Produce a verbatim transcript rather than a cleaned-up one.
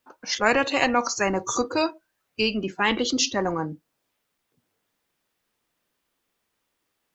schleuderte er noch seine Krücke gegen die feindlichen Stellungen.